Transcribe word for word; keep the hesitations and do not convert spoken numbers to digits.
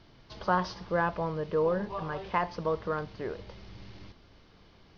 Plastic wrap on the door, and my cat's about to run through it.